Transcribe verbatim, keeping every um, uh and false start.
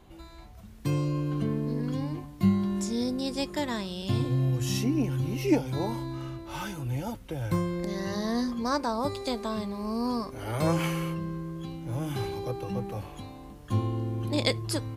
うん、じゅうにじくらい？もう深夜にじやよ。はよ寝やって。えー、まだ起きてたいの？ああ、分かった分かった。え、ちょ